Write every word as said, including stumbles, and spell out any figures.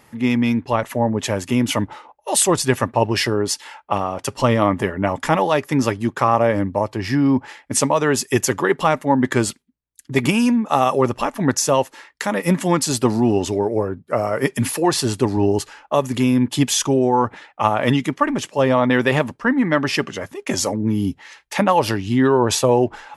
gaming platform, which has games from all sorts of different publishers uh, to play on there. Now, kind of like things like Yucata and Bautejeu and some others, it's a great platform because the game uh, or the platform itself kind of influences the rules or, or uh, it enforces the rules of the game, keeps score, uh, and you can pretty much play on there. They have a premium membership, which I think is only ten dollars a year or so.